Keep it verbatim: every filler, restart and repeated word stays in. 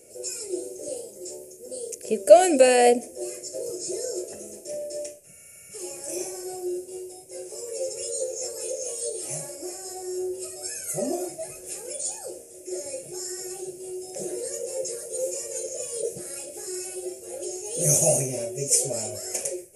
Keep going, bud. Come on. Oh yeah, big smile.